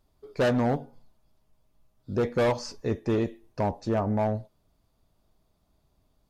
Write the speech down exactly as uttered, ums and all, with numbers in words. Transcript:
Le canon d'écorce était entièrement